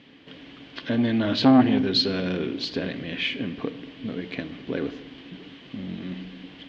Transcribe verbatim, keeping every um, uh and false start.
And then uh, somewhere here there's a static mesh input that we can play with. Mm.